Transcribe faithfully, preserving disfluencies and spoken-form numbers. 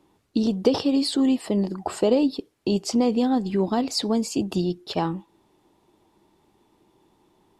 Yedda kra n yisurifen deg ufrag, yettnadi ad yuɣal s wansi i d-yekka.